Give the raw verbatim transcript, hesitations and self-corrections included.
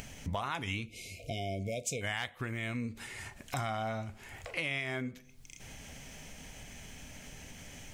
body. Uh, that's an acronym. Uh, and